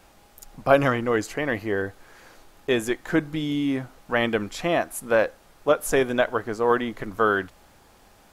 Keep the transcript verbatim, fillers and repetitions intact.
binary noise trainer here is it could be random chance that, let's say the network is already converged